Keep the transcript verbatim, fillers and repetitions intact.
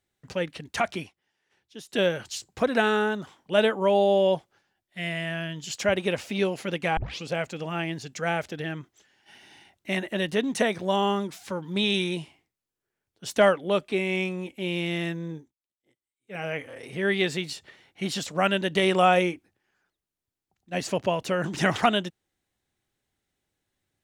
played Kentucky. Just to just put it on, let it roll, and just try to get a feel for the guy. This was after the Lions had drafted him. And and it didn't take long for me to start looking in, you know, here he is. He's he's just running the daylight. Nice football term. They're running the